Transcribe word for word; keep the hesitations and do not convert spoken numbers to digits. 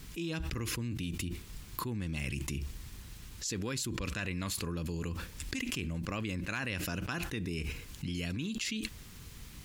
e approfonditi come meriti. Se vuoi supportare il nostro lavoro, perché non provi a entrare a far parte degli Amici